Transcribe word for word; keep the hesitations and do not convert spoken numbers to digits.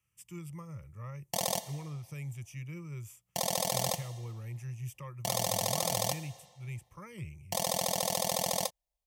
It's to his mind, right? And one of the things that you do is, as a cowboy ranger, is you start developing the mind. And then, he, then he's praying. He's